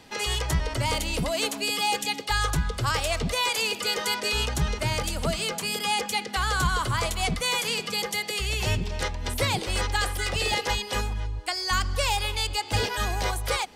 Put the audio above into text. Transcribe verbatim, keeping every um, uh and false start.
Vary होई फिरे जट्टा हाय तेरी जिंदगी, वैरी होई फिरे जट्टा हाय वे तेरी जिंदगी। सहेली दस गई है मैनू कल्ला घेरन गे तैनू,